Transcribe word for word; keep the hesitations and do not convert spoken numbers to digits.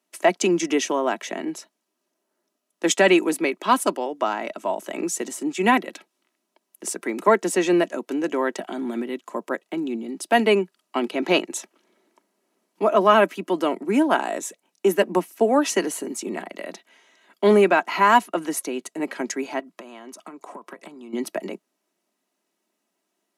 affecting judicial elections. Their study was made possible by, of all things, Citizens United, the Supreme Court decision that opened the door to unlimited corporate and union spending on campaigns. What a lot of people don't realize is that before Citizens United, only about half of the states in the country had bans on corporate and union spending.